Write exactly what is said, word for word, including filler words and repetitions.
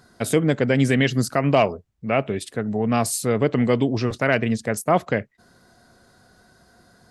особенно когда не замешаны скандалы, да, то есть как бы у нас в этом году уже вторая тренерская отставка,